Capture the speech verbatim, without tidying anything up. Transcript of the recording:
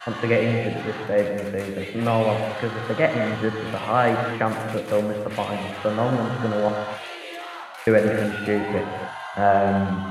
once they get injured at this stage in the season. No one, because if they get injured, there's a high chance that they'll miss the final. So no one's going to want to do anything stupid. Um,